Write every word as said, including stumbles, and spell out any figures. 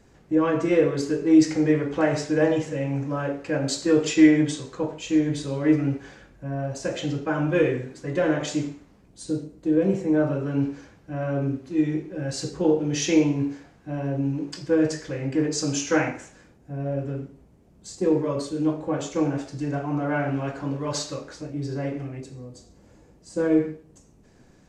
The idea was that these can be replaced with anything like um, steel tubes or copper tubes or even uh, sections of bamboo. So they don't actually sort of do anything other than um, do uh, support the machine um, vertically and give it some strength. Uh, the steel rods are not quite strong enough to do that on their own, like on the Rostocks that uses eight millimeter rods. So